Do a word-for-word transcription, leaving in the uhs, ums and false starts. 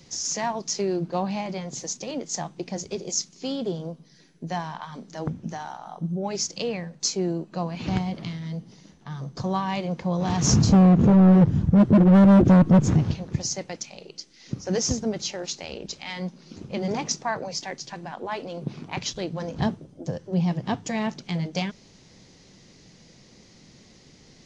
cell to go ahead and sustain itself because it is feeding the, um, the, the moist air to go ahead and um, collide and coalesce to form liquid water droplets that can precipitate. So this is the mature stage. And in the next part, when we start to talk about lightning, actually when the up, the, we have an updraft and a down.